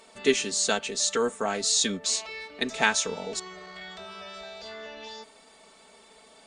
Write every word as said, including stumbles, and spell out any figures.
dishes such as stir-fries, soups, and casseroles.